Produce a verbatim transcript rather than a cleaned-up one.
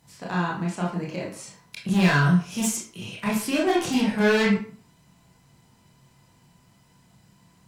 uh, myself and the kids. Yeah, he's. I feel like he heard